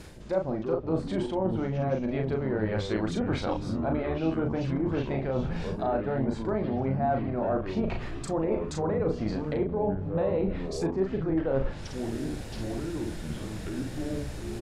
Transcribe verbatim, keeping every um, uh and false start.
Definitely. Those two storms we had in the D F W area yesterday were supercells. I mean, and those are the things we usually think of uh, during the spring when we have, you know, our peak tornado tornado season. April, May, statistically the